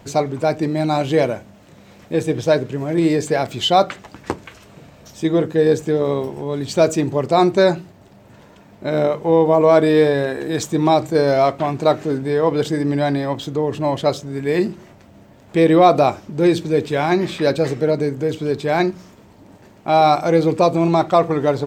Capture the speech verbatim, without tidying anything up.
Salubritate menajeră. Este pe site-ul primăriei, este afișat. Sigur că este o, o licitație importantă, o valoare estimată a contractului de optzeci de milioane opt sute douăzeci și nouă mii șase sute de lei, perioada doisprezece ani, și această perioadă de doisprezece ani a rezultat în urma calculului care se